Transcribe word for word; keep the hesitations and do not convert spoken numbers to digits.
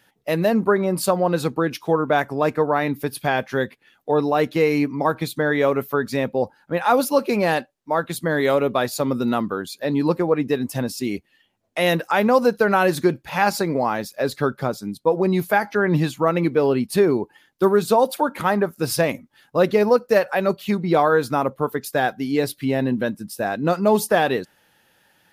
and then bring in someone as a bridge quarterback like a Ryan Fitzpatrick or like a Marcus Mariota, for example. I mean, I was looking at Marcus Mariota by some of the numbers, and you look at what he did in Tennessee, and I know that they're not as good passing wise as Kirk Cousins, but when you factor in his running ability too, the results were kind of the same. Like I looked at, I know Q B R is not a perfect stat. The E S P N invented stat. No, no stat is.